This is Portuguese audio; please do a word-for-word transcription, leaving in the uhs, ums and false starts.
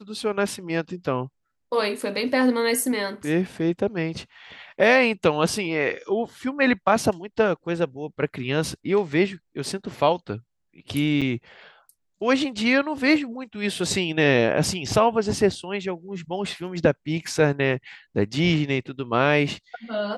do seu nascimento, então. Foi, foi bem perto do meu nascimento. Perfeitamente. É, então, assim, é, o filme ele passa muita coisa boa para criança e eu vejo, eu sinto falta que hoje em dia eu não vejo muito isso assim, né? Assim, salvo as exceções de alguns bons filmes da Pixar, né? Da Disney e tudo mais.